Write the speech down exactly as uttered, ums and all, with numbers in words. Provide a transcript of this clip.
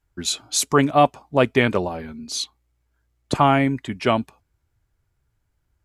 spring up like dandelions. Time to jump.